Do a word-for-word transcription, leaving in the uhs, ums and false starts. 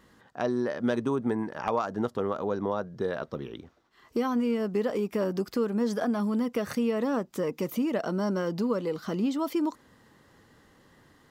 المردود من عوائد النفط والمواد الطبيعية. يعني برأيك دكتور مجد أن هناك خيارات كثيرة أمام دول الخليج وفي مق...